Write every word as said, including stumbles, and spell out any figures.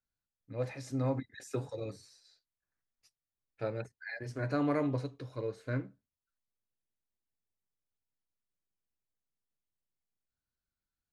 ان هو تحس ان هو بيمس وخلاص. فبس يعني سمعتها مره انبسطت وخلاص، فاهم.